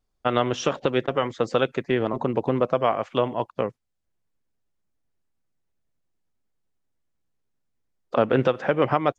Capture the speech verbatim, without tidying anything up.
انا مش شخص بيتابع مسلسلات كتير، انا ممكن بكون بتابع افلام اكتر. طيب انت بتحب محمد